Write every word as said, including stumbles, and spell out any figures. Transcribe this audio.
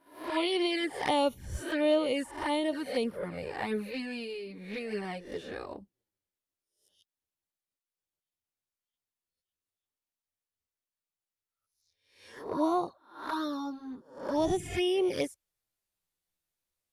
forty minutes of thrill is kind of a thing for me. I really, really like the show. Well, um, well, the theme is